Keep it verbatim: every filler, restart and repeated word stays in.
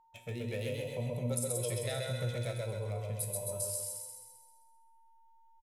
فريق بعيد، فممكن بس لو شجعت ممكن اشجع ليفربول عشان صلاح بس.